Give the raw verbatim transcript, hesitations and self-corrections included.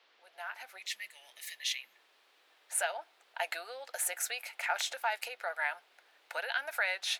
would not have reached my goal of finishing. So, I Googled a six-week Couch to five K program, put it on the fridge,